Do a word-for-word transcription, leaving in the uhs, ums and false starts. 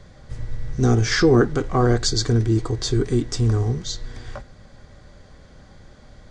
Now to short, but Rx is going to be equal to eighteen ohms.